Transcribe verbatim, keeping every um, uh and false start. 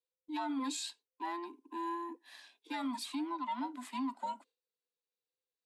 yanlış. Yani e, yanlış film olur ama bu filmi korku